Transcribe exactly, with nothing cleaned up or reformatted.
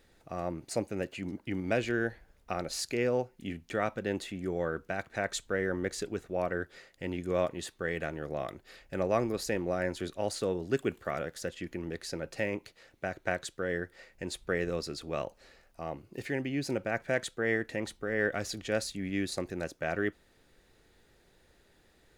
um, something that you, you measure on a scale, you drop it into your backpack sprayer, mix it with water, and you go out and you spray it on your lawn. And along those same lines, there's also liquid products that you can mix in a tank, backpack sprayer, and spray those as well. Um, if you're going to be using a backpack sprayer, tank sprayer, I suggest you use something that's battery